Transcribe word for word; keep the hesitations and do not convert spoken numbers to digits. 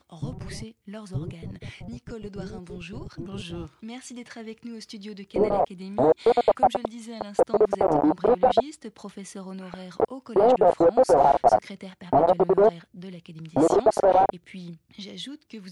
repousser leurs organes. Nicole Audouarin, bonjour. Bonjour. Merci d'être avec nous au studio de Canal Académie. Comme je le disais à l'instant, vous êtes embryologiste, professeur honoraire au Collège de France, secrétaire perpétuel honoraire de l'Académie des sciences. Et puis, j'ajoute que vous